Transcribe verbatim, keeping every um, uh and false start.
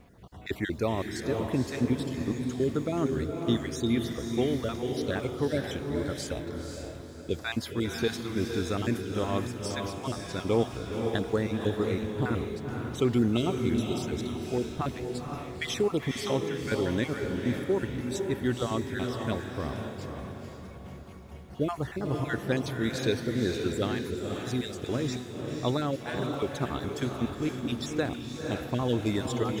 If your dog still continues to move toward the boundary, he receives the full level static correction you have set. The fence-free system is designed for dogs six months and older and weighing over eighty pounds, so do not use the system for puppies. Be sure to consult your veterinarian before use if your dog has health problems. While the Havahart fence-free system is designed for easy installation, allow adequate time to complete each step and follow the instructions.